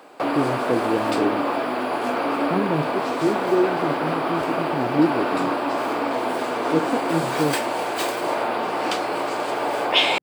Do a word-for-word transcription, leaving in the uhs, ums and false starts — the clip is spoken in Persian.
توی اینستاگرام داریم. من بچه چیز داریم که مثلا میتونیم که تبلیغ بکنیم.